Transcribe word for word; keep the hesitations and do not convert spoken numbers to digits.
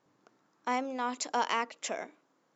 I'm not a actor.